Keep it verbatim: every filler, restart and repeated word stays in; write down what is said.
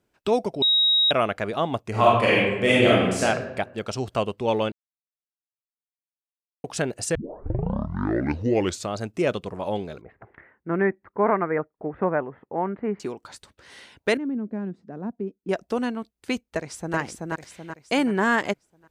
Toukokuun vieraana kävi ammattihaakerin Benjamin Särkkä, joka suhtautui tuolloin se oli huolissaan sen tietoturvaongelmista. No nyt Koronavilkku-sovellus on siis julkaistu. Benjamin on käynyt sitä läpi ja todennut Twitterissä näissä. En näe, että